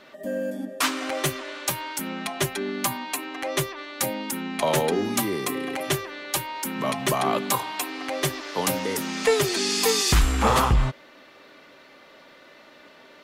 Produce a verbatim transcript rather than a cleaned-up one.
Oh yeah, babako on the